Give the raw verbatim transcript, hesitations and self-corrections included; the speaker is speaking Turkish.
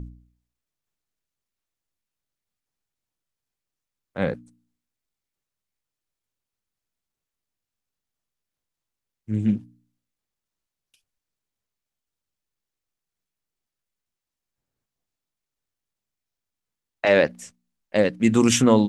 Evet. Hı hı. Evet. Evet, bir duruşun